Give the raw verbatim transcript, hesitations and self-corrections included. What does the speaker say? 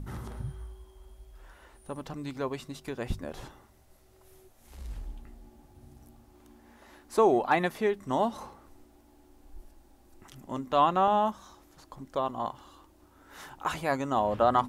Damit haben die, glaube ich, nicht gerechnet. So, eine fehlt noch. Und danach... Was kommt danach? Ach ja, genau. Danach